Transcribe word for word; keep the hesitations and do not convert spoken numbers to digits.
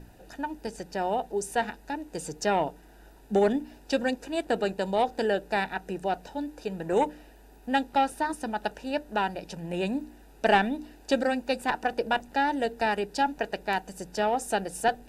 ក្នុងទេសចរឧស្សាហកម្មទេសចរbốnជំរុញគ្នាទៅវិញទៅមកទៅលើការអភិវឌ្ឍធនធានមនុស្សនិងកសាងសមត្ថភាពបានអ្នកជំនាញfiveជំរុញកិច្ចសហប្រតិបត្តិការលើការរៀបចំព្រឹត្តិការណ៍ទេសចរសន្និសីទ